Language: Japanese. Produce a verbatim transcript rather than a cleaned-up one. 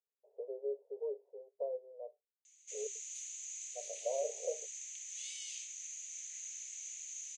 それですごい心配になって、なんか大丈夫